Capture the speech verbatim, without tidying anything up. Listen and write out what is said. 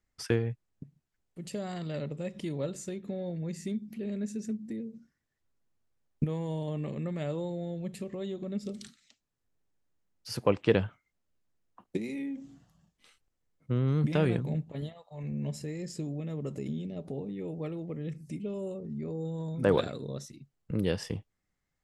Sí. Pucha, la verdad es que igual soy como muy simple en ese sentido. No, no, no me hago mucho rollo con eso. Entonces cualquiera. Sí, Mm, está bien bien. acompañado con, no sé, su buena proteína, pollo o algo por el estilo, yo Da me la igual. hago así. Ya sí.